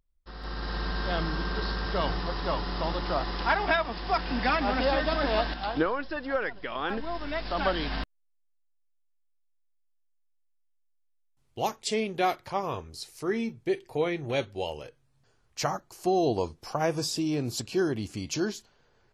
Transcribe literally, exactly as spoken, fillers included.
Um, just go. Let's go. Call the truck. I don't have a fucking gun. Okay, I got that. No one said you had a gun? I will the next Somebody. Time. Blockchain dot com's free Bitcoin web wallet. Chock full of privacy and security features,